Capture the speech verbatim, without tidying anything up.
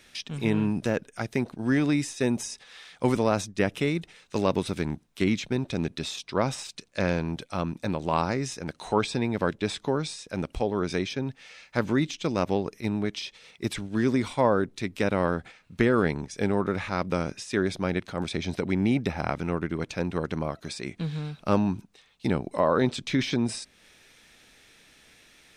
Mm-hmm. In that, I think really since over the last decade, the levels of engagement and the distrust and um, and the lies and the coarsening of our discourse and the polarization have reached a level in which it's really hard to get our bearings in order to have the serious-minded conversations that we need to have in order to attend to our democracy. Mm-hmm. Um, you know, our institutions